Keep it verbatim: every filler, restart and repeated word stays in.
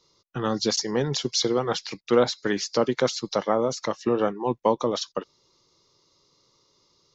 En el jaciment s'observen estructures prehistòriques soterrades que afloren molt poc a la superfície.